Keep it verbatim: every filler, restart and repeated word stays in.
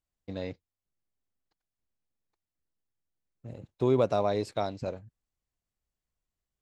नहीं। नहीं, तू ही बता भाई इसका आंसर है।